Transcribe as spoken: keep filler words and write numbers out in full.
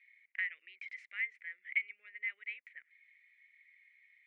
I don't mean to despise them any more than I would ape them.